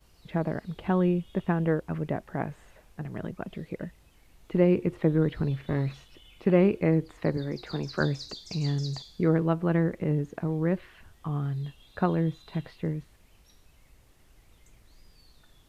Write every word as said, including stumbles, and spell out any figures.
each other. I'm Kelly, the founder of Odette Press, and I'm really glad you're here. Today it's February twenty-first. Today it's February twenty-first, and your love letter is a riff on colors, textures.